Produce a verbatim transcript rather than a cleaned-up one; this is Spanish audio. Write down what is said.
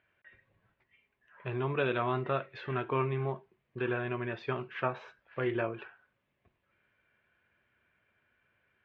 El nombre de la banda es un acrónimo de la denominación Jazz Bailable.